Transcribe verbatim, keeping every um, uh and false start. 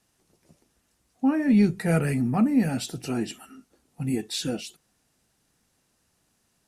"Why are you carrying money?" asked the tribesman when he had searched the place.